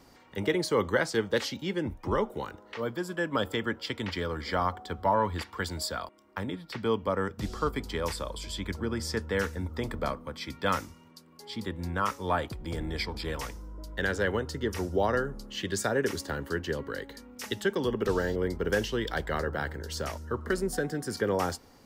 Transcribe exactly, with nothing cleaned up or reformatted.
and getting so aggressive that she even broke one. So I visited my favorite chicken jailer Jacques to borrow his prison cell. I needed to build Butter the perfect jail cell so she could really sit there and think about what she'd done. She did not like the initial jailing. And as I went to give her water, she decided it was time for a jailbreak. It took a little bit of wrangling, but eventually I got her back in her cell. Her prison sentence is gonna last